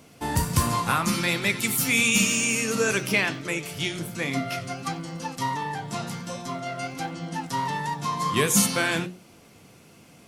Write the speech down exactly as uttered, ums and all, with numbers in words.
I may make you feel, but I can't make you think. You spend